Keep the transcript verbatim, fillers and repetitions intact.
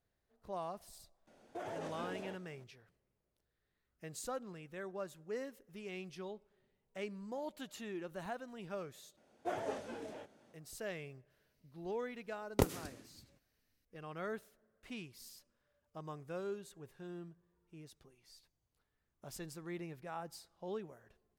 cloths and lying in a manger. And suddenly there was with the angel a multitude of the heavenly host, and saying, Glory to God in the highest, and on earth peace among those with whom He is pleased. Thus ends the reading of God's holy word.